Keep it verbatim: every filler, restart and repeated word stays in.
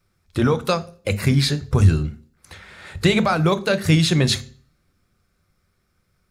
Det lugter af krise på heden. Det er ikke bare lugter af krise, men